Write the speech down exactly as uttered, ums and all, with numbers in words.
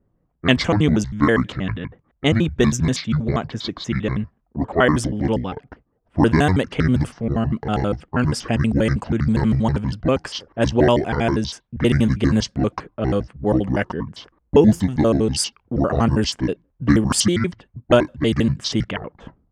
Antonio was very candid. Any business you want to succeed in requires a little luck. For them, it came in the form of Ernest Hemingway including them in one of his books, as well as getting in the Guinness Book of World Records. Both of those were honors that they received, but they didn't seek out.